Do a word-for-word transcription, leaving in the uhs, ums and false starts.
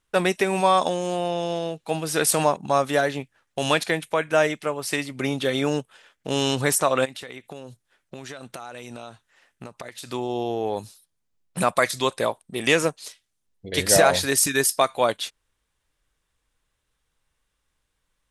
Também tem uma, um, como se fosse uma, uma viagem romântica, a gente pode dar aí para vocês de brinde aí um, um restaurante aí com um jantar aí na, na parte do, na parte do hotel, beleza? O que que você acha Legal. desse, desse pacote?